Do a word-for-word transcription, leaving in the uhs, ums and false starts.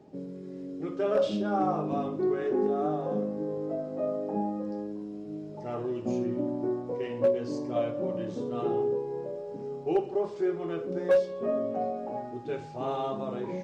non te lasciava inquietare, Taruggi che in pesca e può disnare, o profumo ne pesca, o te fava